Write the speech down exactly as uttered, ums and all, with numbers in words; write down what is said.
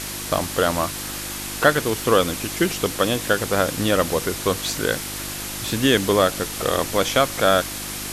там прямо, как это устроено чуть-чуть, чтобы понять, как это не работает в том числе. То есть идея была как площадка